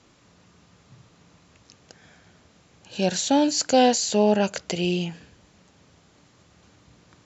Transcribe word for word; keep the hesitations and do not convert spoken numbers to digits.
херсонская сорок три